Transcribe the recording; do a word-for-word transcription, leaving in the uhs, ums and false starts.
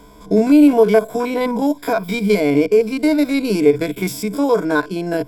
un minimo di acquolina in bocca vi viene e vi deve venire, perché si torna in